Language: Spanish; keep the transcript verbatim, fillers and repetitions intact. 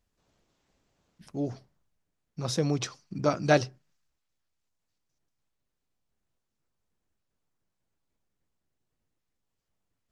Uh, no sé mucho. Da- dale.